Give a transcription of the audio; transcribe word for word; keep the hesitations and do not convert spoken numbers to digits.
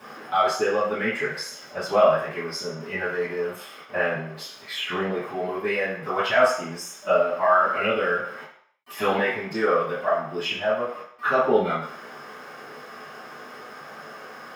Obviously, I love The Matrix as well. I think it was an innovative and extremely cool movie. And the Wachowskis uh, are another filmmaking duo that probably should have a couple of them.